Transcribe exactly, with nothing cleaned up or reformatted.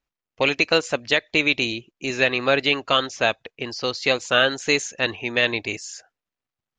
Political subjectivity is an emerging concept in social sciences and humanities.